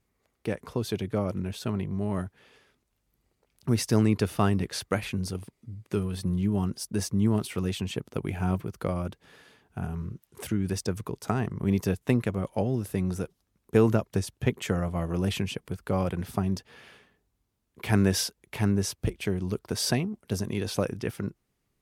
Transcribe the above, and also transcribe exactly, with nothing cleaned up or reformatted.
get closer to God, and there's so many more, we still need to find expressions of those nuance, this nuanced relationship that we have with God um, through this difficult time. We need to think about all the things that build up this picture of our relationship with God and find, can this can this picture look the same? Does it need a slightly different